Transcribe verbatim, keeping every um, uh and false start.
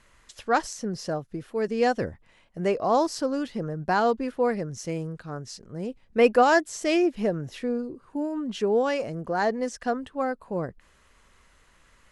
thrusts himself before the other, and they all salute him and bow before him, saying constantly, "May God save him, through whom joy and gladness come to our court."